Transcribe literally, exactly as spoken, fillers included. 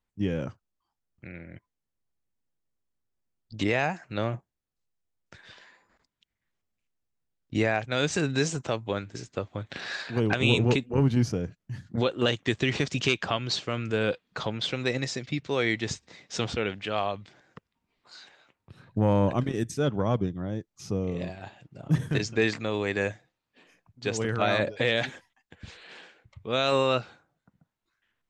Yeah. Mm. Yeah, no. Yeah, no, this is this is a tough one. This is a tough one. Wait, I what mean, what could what would you say? what like the three hundred fifty k comes from the comes from the innocent people, or you're just some sort of job? Well, I mean, it said robbing, right? So Yeah, no. There's there's no way to no way justify around it. it. Yeah. Well,